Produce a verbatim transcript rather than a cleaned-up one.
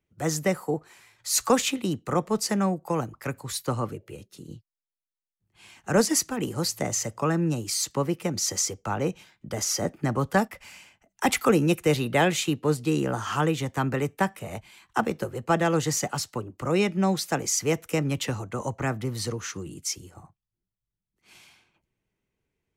bez dechu, s košilí propocenou kolem krku z toho vypětí. Rozespalí hosté se kolem něj s povykem sesypali, deset nebo tak, ačkoliv někteří další později lhali, že tam byli také, aby to vypadalo, že se aspoň pro jednou stali svědkem něčeho doopravdy vzrušujícího.